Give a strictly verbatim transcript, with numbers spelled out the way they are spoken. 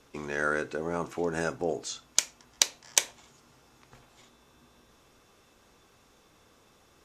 there at around four and a half volts.